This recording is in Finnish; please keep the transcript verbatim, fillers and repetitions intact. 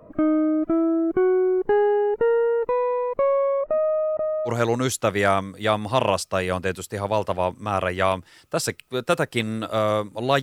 Urheilun ystäviä ja harrastajia on tietysti ihan valtava määrä ja tässä, tätäkin äh, lajia